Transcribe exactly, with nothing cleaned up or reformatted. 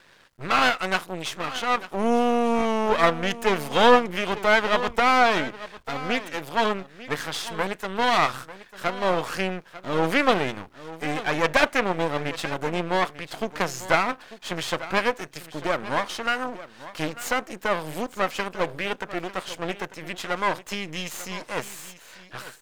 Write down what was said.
מה אנחנו נשמע עכשיו? או, עמית עברון, גבירותיי ורבותיי! עמית עברון לחשמל את המוח, אחד מהאורחים האהובים עלינו. הידעתם, אומר עמית, שמדעני מוח פיתחו קסדה שמשפרת את תפקודי המוח שלנו? כיצד התערבות מאפשרת להגביר את הפעילות החשמלית הטבעית של המוח, טי די סי אס.